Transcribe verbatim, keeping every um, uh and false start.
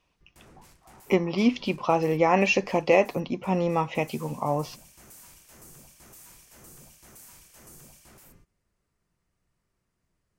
Im lief die brasilianische Kadett- und Ipanema-Fertigung aus.